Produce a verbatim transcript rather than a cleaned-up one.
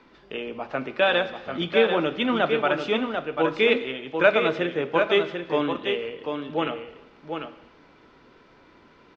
Eh, bastante caras bastante y que cara, bueno tienen una, preparación, bueno, tiene una preparación porque, eh, porque tratan de hacer este deporte, de hacer este con, deporte eh, con bueno bueno